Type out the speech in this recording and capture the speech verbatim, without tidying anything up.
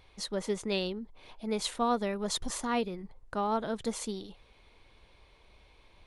was his name, and his father was Poseidon, god of the sea.